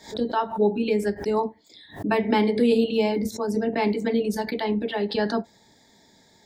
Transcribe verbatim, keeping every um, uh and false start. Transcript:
तो, तो आप वो भी ले सकते हो, बट मैंने तो यही लिया है डिस्पोजेबल पैंटीज़। मैंने लिज़ा के टाइम पे ट्राई किया था,